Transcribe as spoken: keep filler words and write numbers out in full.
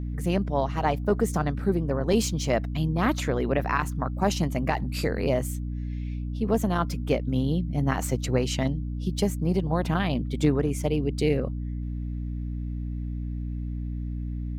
example, had I focused on improving the relationship, I naturally would have asked more questions and gotten curious. He wasn't out to get me in that situation. He just needed more time to do what he said he would do.